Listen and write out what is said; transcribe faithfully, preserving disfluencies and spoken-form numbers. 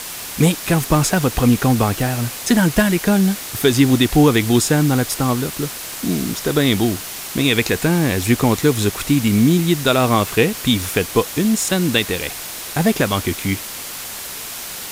Mais quand vous pensez à votre premier compte bancaire, tu sais, dans le temps à l'école, là, vous faisiez vos dépôts avec vos scènes dans la petite enveloppe. Là. Hum, c'était bien beau. Mais avec le temps, ce vieux compte-là vous a coûté des milliers de dollars en frais, puis vous ne faites pas une scène d'intérêt. Avec la Banque Q,